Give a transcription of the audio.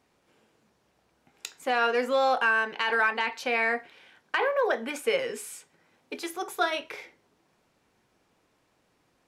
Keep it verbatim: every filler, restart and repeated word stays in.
So there's a little um, Adirondack chair. I don't know what this is. It just looks like